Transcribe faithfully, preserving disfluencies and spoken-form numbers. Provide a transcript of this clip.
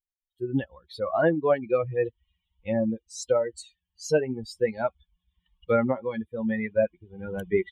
to the network. So I'm going to go ahead and start setting this thing up, but I'm not going to film any of that because I know that'd be